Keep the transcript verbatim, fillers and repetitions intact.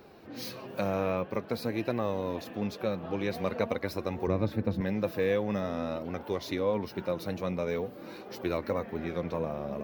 Uh, però acte seguit, en els punts que et volies marcar per aquesta temporada, has fet esment de fer una, una actuació a l'Hospital Sant Joan de Déu, hospital que va acollir doncs, a, la, a